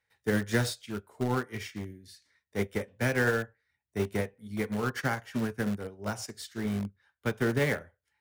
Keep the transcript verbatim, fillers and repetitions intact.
They're just your core issues. They get better. They get you get more traction with them. They're less extreme, but they're there.